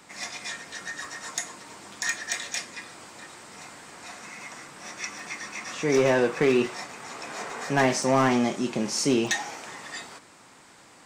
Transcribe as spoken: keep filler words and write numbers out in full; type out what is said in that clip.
Sure, you have a pretty nice line that you can see.